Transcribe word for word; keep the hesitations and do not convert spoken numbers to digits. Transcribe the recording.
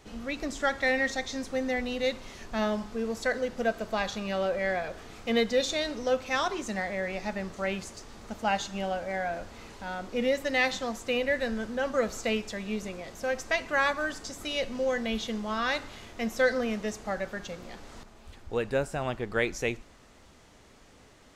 reconstruct our intersections when they're needed, um, we will certainly put up the flashing yellow arrow. In addition, localities in our area have embraced the flashing yellow arrow. Um, it is the national standard and a number of states are using it. So expect drivers to see it more nationwide and certainly in this part of Virginia. Well, it does sound like a great safety